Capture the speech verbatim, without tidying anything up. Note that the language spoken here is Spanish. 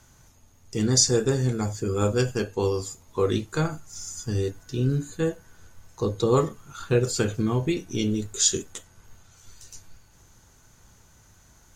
Tiene sedes en las ciudades de Podgorica, Cetinje, Kotor, Herceg Novi y Nikšić.